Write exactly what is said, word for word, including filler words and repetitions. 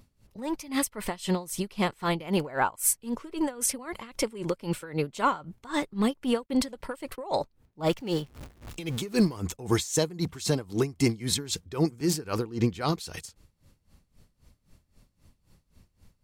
LinkedIn has professionals you can't find anywhere else, including those who aren't actively looking for a new job, but might be open to the perfect role, like me. In a given month, over seventy percent of LinkedIn users don't visit other leading job sites.